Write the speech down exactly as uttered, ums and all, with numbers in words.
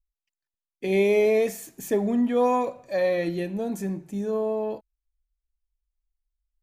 Es, según yo, eh, yendo en sentido